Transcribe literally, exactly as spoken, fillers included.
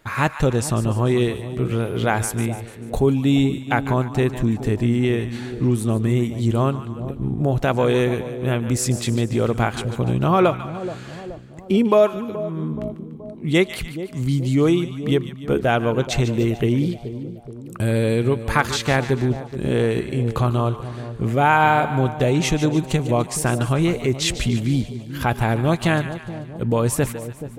حتی رسانه‌های رسمی کلی اکانت توییتری روزنامه ایران محتوای بیست اینچی مدیا رو پخش میکنه اینا. حالا این بار یک ویدیویی در واقع چهل دقیقه‌ای رو پخش کرده بود این کانال و مدعی شده بود که واکسن های اچ پی وی خطرناکن، باعث